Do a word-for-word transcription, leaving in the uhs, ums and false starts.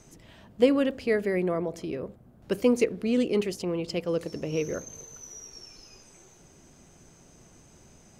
They would appear very normal to you, but things get really interesting when you take a look at the behavior.